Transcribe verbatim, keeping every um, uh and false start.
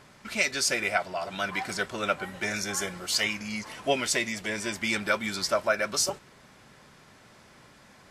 You can't just say they have a lot of money because they're pulling up in Benzes and Mercedes, well, Mercedes Benzes, B M Ws and stuff like that. But some